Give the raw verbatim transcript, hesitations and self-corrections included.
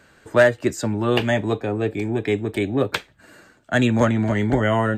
Flash gets some love, man. But look at look at look at look at look. I need more, need more, need more.